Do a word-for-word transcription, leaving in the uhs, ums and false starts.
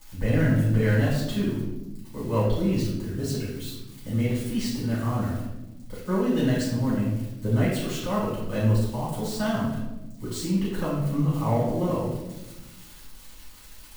Baron and Baroness, too, were well pleased with their visitors, and made a feast in their honor. But early the next morning, the knights were startled by a most awful sound, which seemed to come from the hall below.